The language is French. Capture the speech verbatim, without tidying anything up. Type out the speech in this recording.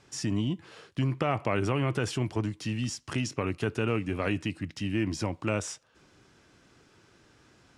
décennies. D'une part, par les orientations productivistes prises par le catalogue des variétés cultivées mis en place